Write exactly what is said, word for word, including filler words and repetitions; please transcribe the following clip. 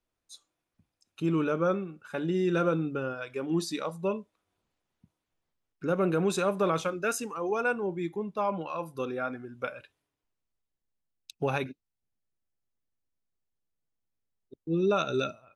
كيلو لبن، خليه لبن جاموسي افضل. لبن جاموسي افضل عشان دسم اولا، وبيكون طعمه افضل يعني من البقري. وهج... لا لا،